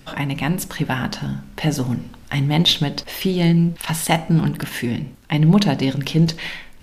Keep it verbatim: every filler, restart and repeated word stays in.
Eine ganz private Person. Ein Mensch mit vielen Facetten und Gefühlen. Eine Mutter, deren Kind